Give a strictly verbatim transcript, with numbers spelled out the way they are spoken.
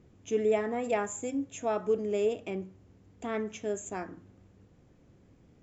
Juliana Yasin Chua Boon Lay and Tan Che Sang